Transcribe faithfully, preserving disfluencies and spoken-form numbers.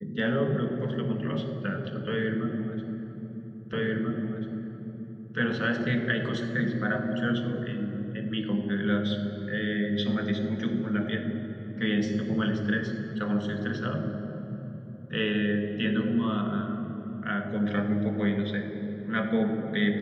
Ya lo, lo, pues lo controlo, o sea, trato de vivir más con eso, trato de vivir más con eso. Pero sabes que hay cosas que disparan mucho eso en, en mí, como que las eh, somatizo mucho como en la piel, que viene siendo como el estrés. O sea, cuando estoy estresado, eh, tiendo como a, a, a controlarme un poco y no sé, una po- pe-